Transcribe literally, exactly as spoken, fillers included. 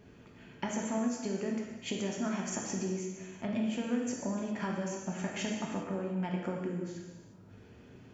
As a foreign student, she does not have subsidies, and insurance only covers a fraction of her growing medical bills.